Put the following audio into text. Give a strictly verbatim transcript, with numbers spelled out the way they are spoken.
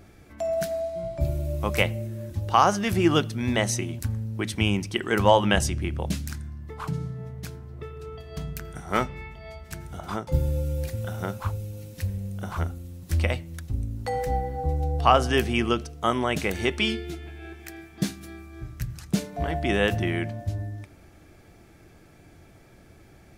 Okay, positive he looked messy, which means get rid of all the messy people. Uh-huh. Uh-huh. Uh-huh. Uh-huh. Okay. Positive he looked unlike a hippie? Might be that dude.